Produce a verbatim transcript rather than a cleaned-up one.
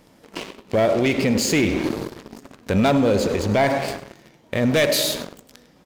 But we can see the numbers is back, and that's